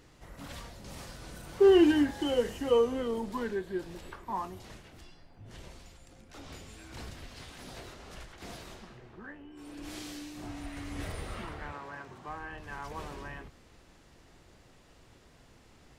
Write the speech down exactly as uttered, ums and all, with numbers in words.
I just got show a little bit of this mechanic. Green. I'm gonna land the bind. Now I want to land.